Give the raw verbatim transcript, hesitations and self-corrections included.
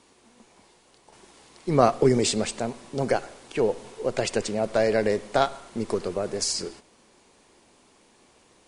今お読みしましたのが今日私たちに与えられた御言葉です。